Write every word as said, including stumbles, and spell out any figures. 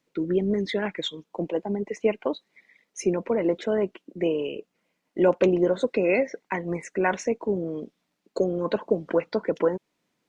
tú bien mencionas que son completamente ciertos, sino por el hecho de, de lo peligroso que es al mezclarse con, con otros compuestos que pueden